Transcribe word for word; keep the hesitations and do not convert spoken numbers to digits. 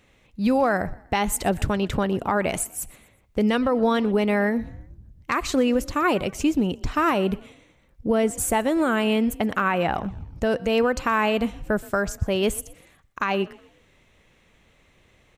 your best of twenty twenty artists. The number one winner, actually it was tied, excuse me, tied was Seven Lions and I O. Though they were tied for first place. I